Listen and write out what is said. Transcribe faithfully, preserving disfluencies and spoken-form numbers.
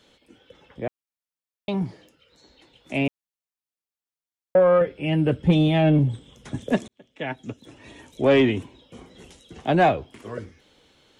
And in the pen, kind of waiting. I know. Three.